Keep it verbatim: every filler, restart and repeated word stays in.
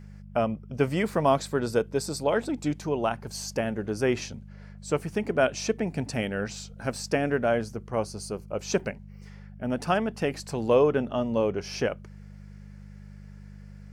Um, the view from Oxford is that this is largely due to a lack of standardization. So if you think about shipping containers, have standardized the process of, of shipping. And the time it takes to load and unload a ship